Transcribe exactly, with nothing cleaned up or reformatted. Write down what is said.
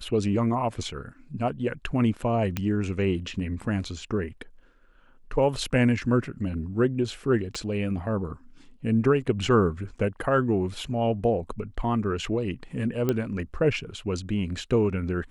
This was a young officer, not yet twenty-five years of age, named Francis Drake. Twelve Spanish merchantmen rigged as frigates lay in the harbor, and Drake observed that cargo of small bulk but ponderous weight, and evidently precious, was being stowed in their